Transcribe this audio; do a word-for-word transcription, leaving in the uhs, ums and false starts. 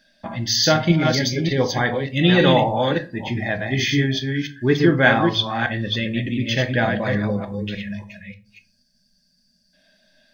and sucking against the tailpipe, any at all, that you have issues with your valves and that they need to be checked out by your local mechanic.